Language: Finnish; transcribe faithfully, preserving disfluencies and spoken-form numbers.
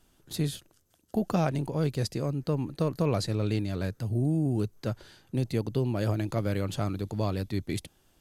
siis kuka niin kuin oikeasti on tuollaisella to, linjalla, että huu, että nyt joku tummaihoinen kaveri on saanut joku vaalia tyypistä